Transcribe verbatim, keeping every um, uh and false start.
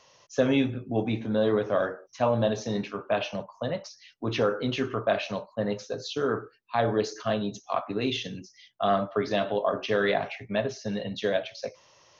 Some of you will be familiar with our telemedicine interprofessional clinics, which are interprofessional clinics that serve high-risk, high-needs populations. Um, for example, our geriatric medicine and geriatric psychiatry